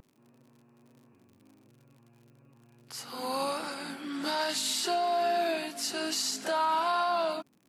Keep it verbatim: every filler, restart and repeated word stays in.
Tore my shirt to stop